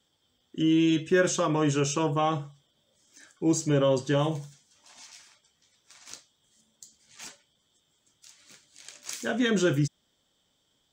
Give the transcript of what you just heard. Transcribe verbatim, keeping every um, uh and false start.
I pierwsza Mojżeszowa, ósmy rozdział. Ja wiem, że